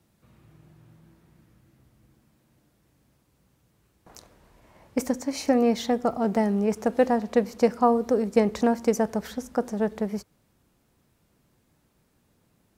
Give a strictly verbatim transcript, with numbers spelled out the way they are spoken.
Jest to coś silniejszego ode mnie. Jest to wyraz rzeczywiście hołdu i wdzięczności za to wszystko, co rzeczywiście